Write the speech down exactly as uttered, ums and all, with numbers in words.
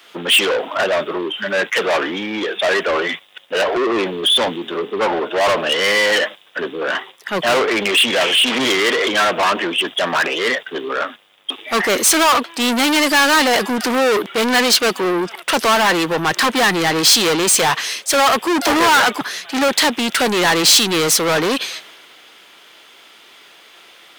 မရှိတော့အဲဒါသူတို့နည်းနည်းခက်သွားပြီစာရေးတော်လေးအဲအိုးအိမ်ကိုစွန့်ပြီးသူတို့သူကကိုသွားတော့မယ်တဲ့အဲ့လိုပြောတာဟုတ်ကဲ့အိမ်ကြီးရှိတာရှိသေးတယ်တဲ့အိမ်ကဘာမှမဖြစ်ကြမှာလေတဲ့အဲ့လိုပြောတာဟုတ်ကဲ့ဆိုတော့ဒီနိုင်ငံတကာကလည်းအခုသူတို့ဘင်္ဂလားဒေ့ရှ်ဘက်ကိုထွက်သွားတာတွေပေါ်မှာထောက်ပြနေတာတွေရှိရလေဆရာဆိုတော့အခုသူတို့ကဒီလိုထပ်ပြီးထွက်နေတာတွေရှိနေရဆိုတော့လေ